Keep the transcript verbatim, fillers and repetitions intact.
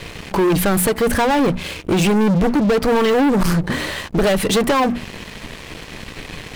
Il fait un sacré travail et je lui ai mis beaucoup de bâtons dans les roues. Bref, j'étais en